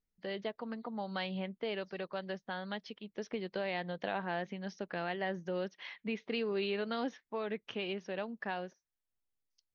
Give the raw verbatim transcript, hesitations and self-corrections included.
Entonces ya comen como maíz entero, pero cuando estaban más chiquitos que yo todavía no trabajaba, así nos tocaba a las dos distribuirnos porque eso era un caos.